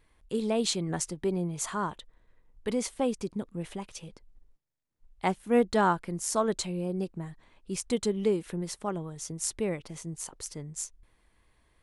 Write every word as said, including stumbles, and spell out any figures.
Elation must have been in his heart, but his face did not reflect it. As for a dark and solitary enigma, he stood aloof from his followers in spirit as in substance.